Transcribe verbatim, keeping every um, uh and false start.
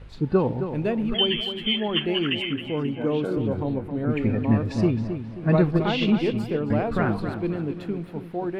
And then he waits two more days before he goes to the home of Mary and Martha. And of which she gets there, Lazarus has been in the tomb for four days.